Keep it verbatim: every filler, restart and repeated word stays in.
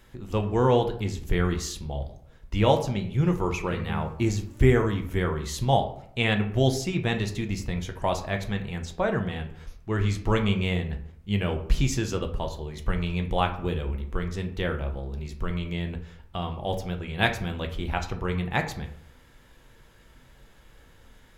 The world is very small. The ultimate universe right now is very, very small. And we'll see Bendis do these things across X-Men and Spider-Man, where he's bringing in, you know, pieces of the puzzle. He's bringing in Black Widow, and he brings in Daredevil, and he's bringing in, um, ultimately, an X-Men, like he has to bring in X-Men.